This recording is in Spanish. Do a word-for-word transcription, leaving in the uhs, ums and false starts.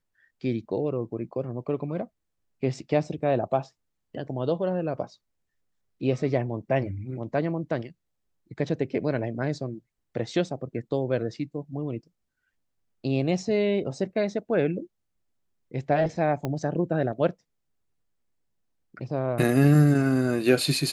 Quiricoro, Curicoro, no me acuerdo cómo era, que es- queda cerca de La Paz, ya como a dos horas de La Paz. Y ese ya es montaña, Ujú. montaña, montaña. Y cáchate que, bueno, las imágenes son preciosas porque es todo verdecito, muy bonito. Y en ese, o cerca de ese pueblo, está esa famosa ruta de la muerte. Esa, Ah, ya sí, sí